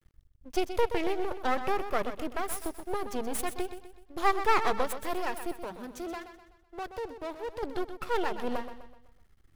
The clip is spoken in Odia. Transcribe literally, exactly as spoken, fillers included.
ଯେତେବେଳେ ମୁଁ ଅର୍ଡର କରିଥିବା ସୂକ୍ଷ୍ମ ଜିନିଷଟି ଭଙ୍ଗା ଅବସ୍ଥାରେ ଆସି ପହଞ୍ଚିଲା, ମୋତେ ବହୁତ ଦୁଃଖ ଲାଗିଲା।